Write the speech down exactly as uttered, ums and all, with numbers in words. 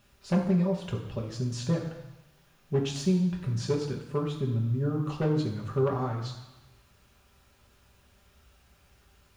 Something else took place instead, which seemed to consist at first in the mere closing of her eyes.